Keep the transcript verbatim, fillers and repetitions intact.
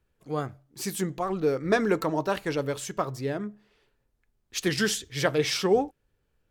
Ouais. Si tu me parles de... Même le commentaire que j'avais reçu par D M, j'étais juste... J'avais chaud.